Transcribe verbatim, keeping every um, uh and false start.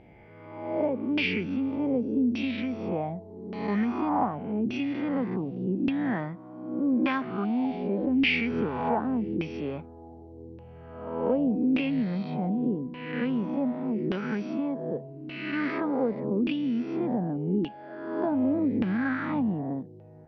历史音乐的进阶之前，我们先打开今天的主题经文，路加福音十章十九至二十节。我已经给你们权柄，可以践踏蛇和蝎子，又胜过仇敌一切的能力，但没有什么能害你们。